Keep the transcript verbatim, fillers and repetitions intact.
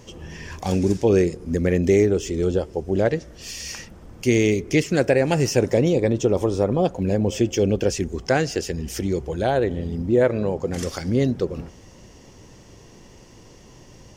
a un grupo de, de merenderos y de ollas populares, que, que es una tarea más de cercanía que han hecho las Fuerzas Armadas, como la hemos hecho en otras circunstancias, en el frío polar, en el invierno, con alojamiento, con...